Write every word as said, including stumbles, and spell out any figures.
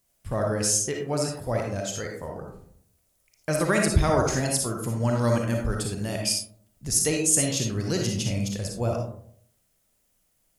progress, it wasn't quite that straightforward. As the reins of power transferred from one Roman emperor to the next, the state-sanctioned religion changed as well.